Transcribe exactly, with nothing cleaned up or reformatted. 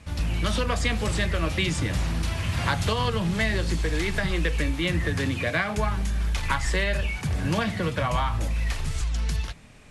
No solo a cien por ciento Noticias, a todos los medios y periodistas independientes de Nicaragua, hacer nuestro trabajo.